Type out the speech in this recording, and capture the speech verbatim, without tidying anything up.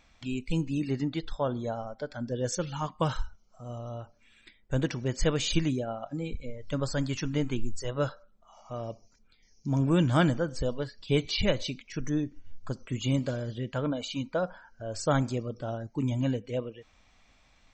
gi thing di lerin di thol ya ta tan da resal lak ba panda chukbe tseba shili ya ani temba sanje chumden de gi tseba mangbu na ne da tseba ke che chi chudu ka tujin da re ta na shi ta sanje ba da kunyangele de ba